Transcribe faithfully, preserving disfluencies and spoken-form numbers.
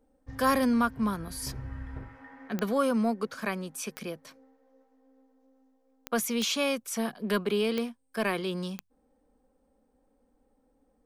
Карен Макманус. Двое могут хранить секрет. Посвящается Габриэле Каролине